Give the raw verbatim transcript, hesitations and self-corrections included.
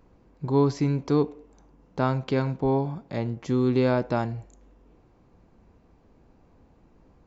Goh Sin Tub Tan Kian Por and Julia Tan